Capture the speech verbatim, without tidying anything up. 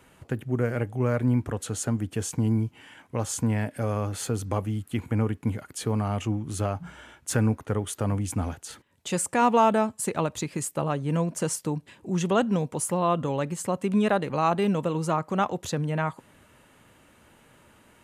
teď bude regulérním procesem vytěsnění, vlastně se zbaví těch minoritních akcionářů za cenu, kterou stanoví znalec. Česká vláda si ale přichystala jinou cestu. Už v lednu poslala do Legislativní rady vlády novelu zákona o přeměnách